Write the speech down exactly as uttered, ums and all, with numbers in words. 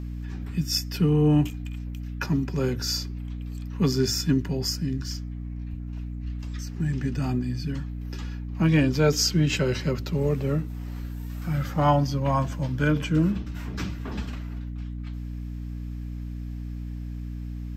It's too complex for these simple things. It's maybe done easier. Okay, that switch I have to order. I found the one from Belgium.